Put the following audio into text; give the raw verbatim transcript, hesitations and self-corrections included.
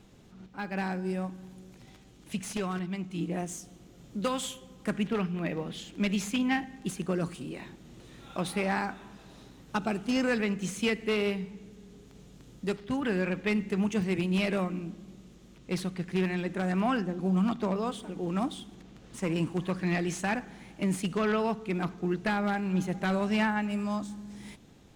agravio, ficciones, mentiras. Dos capítulos nuevos, medicina y psicología. O sea, a partir del veintisiete de octubre, de repente muchos devinieron esos que escriben en letra de molde, algunos, no todos, algunos, sería injusto generalizar, en psicólogos que me ocultaban mis estados de ánimos,